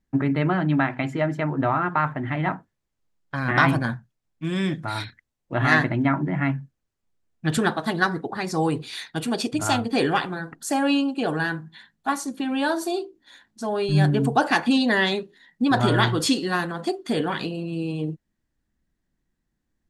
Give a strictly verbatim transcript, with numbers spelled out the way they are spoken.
quên tên mất rồi, nhưng mà cái xem xem bộ đó ba phần hay lắm. À, ba phần Hay. à? Ừ. Vâng. Vừa hai phải À, đánh nhau cũng rất hay. nói chung là có Thành Long thì cũng hay rồi. Nói chung là chị thích xem Vâng. cái thể loại mà series như kiểu là Fast and Furious ý, rồi à, Điệp Ừ. phục bất khả thi này. Nhưng mà thể loại của Vâng. chị là nó thích thể loại